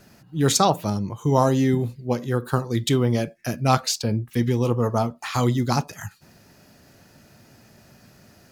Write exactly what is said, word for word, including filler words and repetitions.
yourself. Um, who are you, what you're currently doing at, at Nuxt, and maybe a little bit about how you got there.